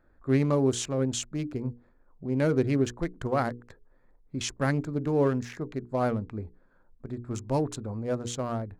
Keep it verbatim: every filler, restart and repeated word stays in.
Grima was slow in speaking. We know that he was quick to act. He sprang to the door and shook it violently, but it was bolted on the other side.